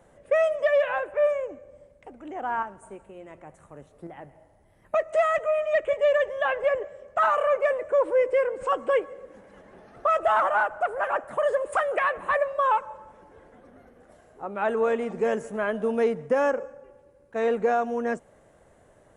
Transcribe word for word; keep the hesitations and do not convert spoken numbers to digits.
فين دايعه فين؟ كتقول لي راه مسكينه كتخرج تلعب، والتاكوين هي كيدايره هاد اللعب ديال الطار وديال الكوفيتير مصدي، وظاهره الطفله غتخرج مصنقعه بحال امها. مع الوالد جالس ما عنده ما يدار، كيلقى مناسب